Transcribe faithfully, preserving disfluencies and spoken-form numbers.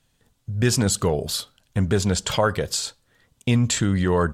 business goals and business targets into your